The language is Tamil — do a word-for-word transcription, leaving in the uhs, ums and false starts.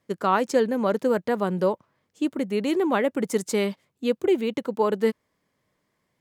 காய்ச்சல்னு மருத்துவர்ட்ட வந்தோம், இப்படி திடீர்னு மழை பிடிச்சிருச்சே, எப்படி வீட்டுக்கு போறது?